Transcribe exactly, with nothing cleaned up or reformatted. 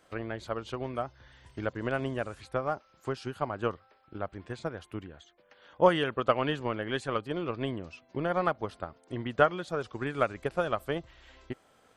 reina Isabel segunda, y la primera niña registrada fue su hija mayor, la princesa de Asturias. Hoy el protagonismo en la Iglesia lo tienen los niños. Una gran apuesta, invitarles a descubrir la riqueza de la fe y